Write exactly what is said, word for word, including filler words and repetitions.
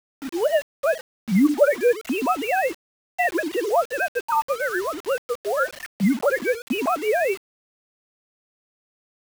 You put a good team on the ice! Edmonton wants it at the top of everyone's list of sports! You put a good team on the ice!